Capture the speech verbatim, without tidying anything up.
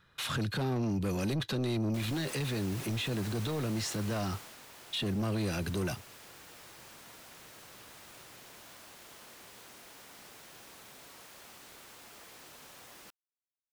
חלקם באוהלים קטנים, ומבנה אבן עם שלט גדול, המסעדה של מריה הגדולה.